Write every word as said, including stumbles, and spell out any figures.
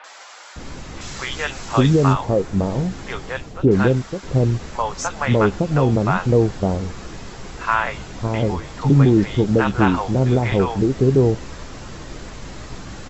Quý nhân hợi Mão, tiểu nhân Tuất Thân, màu sắc may mắn nâu vàng. Hai, Đinh Mùi thuộc mệnh thủy Nam La Hầu nữ Tế Đô.